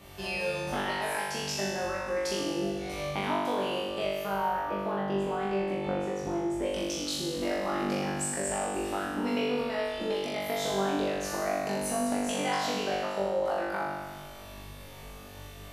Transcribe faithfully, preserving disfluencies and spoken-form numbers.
you uh, teach them the rope routine, and hopefully if uh, if one of these line dancing places wins, they can teach me their line dance, because that would be fun. We maybe we're gonna make an official line dance for it. That sounds like and that should be like a whole other